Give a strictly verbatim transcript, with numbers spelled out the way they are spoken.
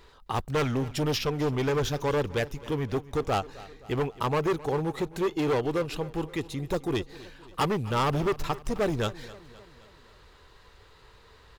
আপনার লোকজনের সঙ্গে মেলামেশা করার ব্যতিক্রমী দক্ষতা এবং আমাদের কর্মক্ষেত্রে এর অবদান সম্পর্কে চিন্তা করে আমি না ভেবে থাকতে পারি না।